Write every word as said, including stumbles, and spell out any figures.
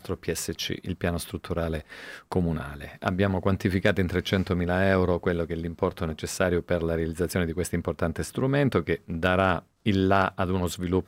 P S C, il piano strutturale comunale. Abbiamo quantificato in trecentomila euro quello che è l'importo necessario per la realizzazione di questo importante strumento che darà il là ad uno sviluppo